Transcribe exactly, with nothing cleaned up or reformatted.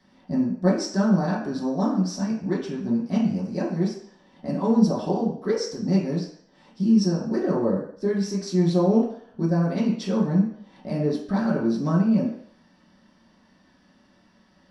And Bryce Dunlap is a long sight richer than any of the others, and owns a whole grist of niggers. He's a widower, thirty-six years old, without any children, and is proud of his money and